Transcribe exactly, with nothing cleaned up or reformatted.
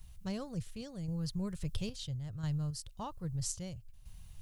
My only feeling was mortification at my most awkward mistake.